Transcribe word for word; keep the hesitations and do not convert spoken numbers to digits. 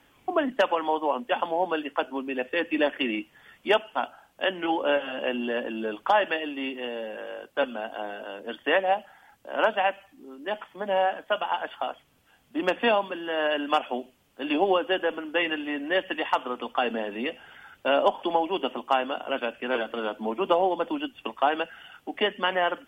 هم اللي تابعوا الموضوع نتاعهم وهم اللي قدموا الملفات إلى آخره. يبقى أنه القائمة اللي تم إرسالها رجعت ناقص منها سبعة أشخاص بما فيهم المرحوم اللي هو زاد من بين الناس اللي حضرت القائمة هذه. أخته موجودة في القائمة، رجعت كي رجعت رجعت موجودة، هو ما توجدش في القائمة، وكانت معناها رد